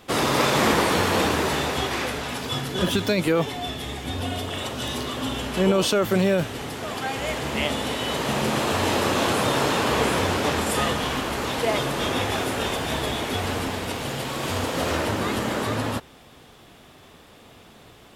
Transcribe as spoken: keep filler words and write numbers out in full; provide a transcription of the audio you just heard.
What you think, yo? Ain't no surfing here.